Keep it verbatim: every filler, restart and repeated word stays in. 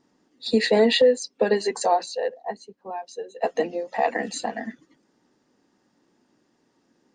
He finishes, but is exhausted, as he collapses at the New Pattern Center.